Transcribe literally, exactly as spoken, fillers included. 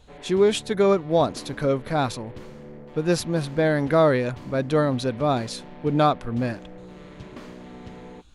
She wished to go at once to Cove Castle, but this Miss Berengaria, by Durham's advice, would not permit.